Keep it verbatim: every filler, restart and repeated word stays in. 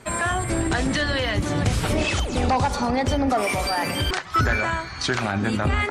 안 줘야지. 너가 정해주는 걸로 먹어야 돼. 기다려. 지금 안 된다고.